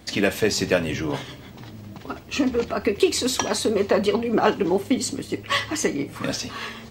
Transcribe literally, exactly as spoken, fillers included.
Ce qu'il a fait ces derniers jours. Je ne veux pas que qui que ce soit se mette à dire du mal de mon fils, monsieur. Ah, ça y est. Merci.